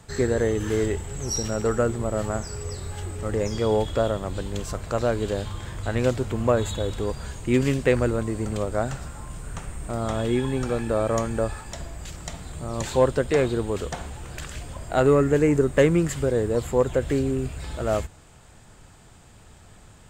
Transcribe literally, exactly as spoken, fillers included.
ಹಾಕಿದ್ದಾರೆ ಇಲ್ಲಿ ಇದನ್ನು ದೊಡ್ಡದ ಮರನ ನೋಡಿ ಹೆಂಗೆ ಹೋಗ್ತಾ ಇರೋಣ ಬನ್ನಿ. ಸಕ್ಕತ್ತಾಗಿದೆ, ನನಗಂತೂ ತುಂಬ ಇಷ್ಟ ಆಯಿತು. ಈವ್ನಿಂಗ್ ಟೈಮಲ್ಲಿ ಬಂದಿದ್ದೀನಿ ಇವಾಗ. ಈವ್ನಿಂಗ್ ಒಂದು ಅರೌಂಡ್ ಫೋರ್ ತರ್ಟಿ ಆಗಿರ್ಬೋದು. ಅದು ಅಲ್ಲದೆ ಇದ್ರ ಟೈಮಿಂಗ್ಸ್ ಬೇರೆ ಇದೆ. ಫೋರ್ ತರ್ಟಿ ಅಲ್ಲ